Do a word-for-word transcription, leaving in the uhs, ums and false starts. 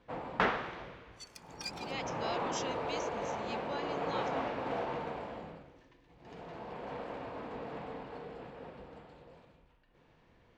Блять, хорошая песня, заебали нахуй.